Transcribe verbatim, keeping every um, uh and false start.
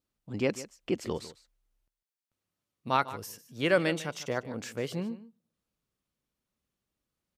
Und jetzt geht's los. Markus, jeder Mensch hat Stärken und Schwächen.